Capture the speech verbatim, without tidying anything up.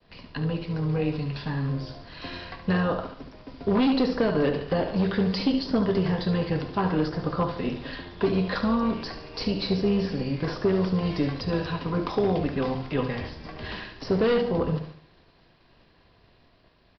and making them raving fans. Now, we've discovered that you can teach somebody how to make a fabulous cup of coffee, but you can't teach as easily the skills needed to have a rapport with your, your guests. So therefore,